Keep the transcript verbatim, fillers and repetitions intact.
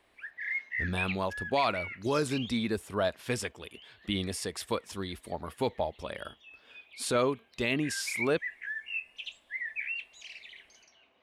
Emmanuel Tabata was indeed a threat physically, being a six foot three former football player. So Danny slipped